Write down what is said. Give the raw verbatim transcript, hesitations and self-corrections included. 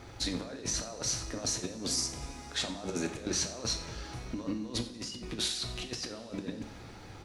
em várias salas, que nós teremos chamadas de telesalas, nos municípios que serão aderentes